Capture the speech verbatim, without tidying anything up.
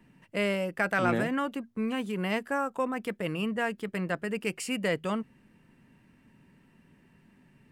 Ε, καταλαβαίνω ναι. ότι μια γυναίκα ακόμα και πενήντα και πενήντα πέντε και εξήντα ετών